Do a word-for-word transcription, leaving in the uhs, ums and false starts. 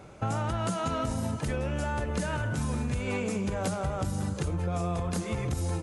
Jelajah dunia, engkau di